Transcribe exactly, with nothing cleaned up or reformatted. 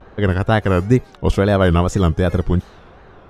ගැන කතා කරද්දී ඕස්ට්‍රේලියාවයි නවසීලන්තය අතර පුංචි